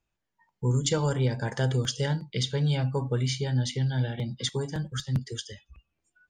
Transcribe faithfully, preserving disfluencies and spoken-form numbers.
Gurutze Gorriak artatu ostean, Espainiako Polizia Nazionalaren eskuetan uzten dituzte.